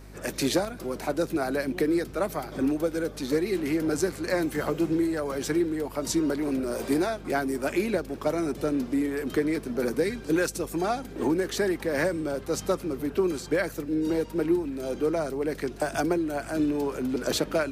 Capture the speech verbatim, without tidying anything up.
التجارة، وتحدثنا على إمكانية رفع المبادرة التجارية اللي هي ما زالت الآن في حدود مئة وعشرين مئة وخمسين مليون دينار، يعني ضئيلة مقارنة بإمكانية البلدين. الاستثمار، هناك شركة هامة تستثمر في تونس بأكثر من مئة مليون دولار، ولكن أملنا أن الأشقاء